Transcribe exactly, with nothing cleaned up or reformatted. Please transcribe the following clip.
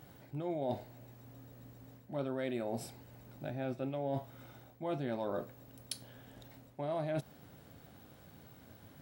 NOAA weather radios that has the NOAA weather alert. Well, it has